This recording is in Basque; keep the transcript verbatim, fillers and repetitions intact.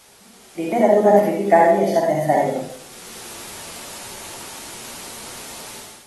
Literatura kritikari esaten zaio.